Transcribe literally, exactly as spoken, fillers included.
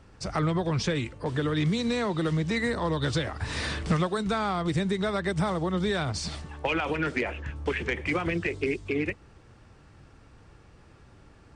al nuevo Consell, o que lo elimine, o que lo mitigue, o lo que sea. Nos lo cuenta Vicente Inglada. ¿Qué tal? Buenos días. Hola, buenos días. Pues efectivamente, eh, er...